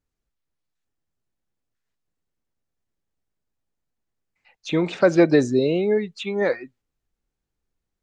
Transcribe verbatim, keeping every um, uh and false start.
Tinha um que fazia desenho e tinha.